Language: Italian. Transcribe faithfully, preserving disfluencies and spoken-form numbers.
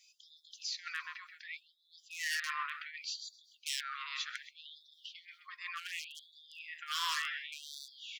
le più belle, erano le più insistenti, cioè come di noi eroi,